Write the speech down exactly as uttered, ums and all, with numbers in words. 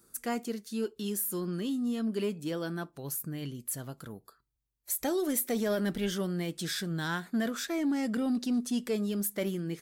скатертью и с унынием глядела на постные лица вокруг. В столовой стояла напряженная тишина, нарушаемая громким тиканьем старинных